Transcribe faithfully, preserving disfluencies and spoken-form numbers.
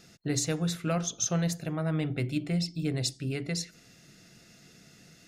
Les seves flors són extremadament petites i en espiguetes.